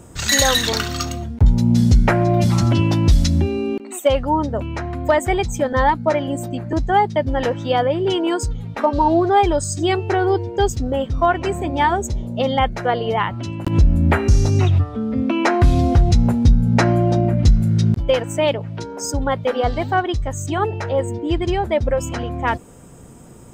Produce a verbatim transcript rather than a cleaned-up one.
Plomo. Segundo, fue seleccionada por el Instituto de Tecnología de Illinois como uno de los cien productos mejor diseñados en la actualidad. Tercero, su material de fabricación es vidrio de borosilicato.